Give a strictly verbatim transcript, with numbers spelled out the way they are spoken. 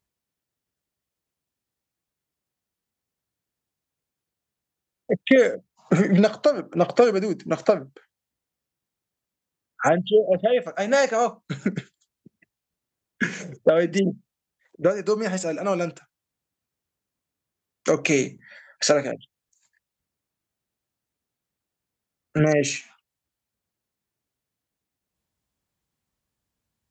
ك بنقترب، نقترب يا دود، بنقترب. هنشو شايفك، هناك أهو. طب اديني. دلوقتي دور مين هيسأل، أنا والّا أنت؟ أوكي، هاسألك أنا. ماشي.